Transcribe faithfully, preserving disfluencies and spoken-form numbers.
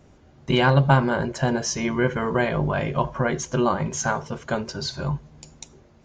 The Alabama and Tennessee River Railway operates the line south of Guntersville.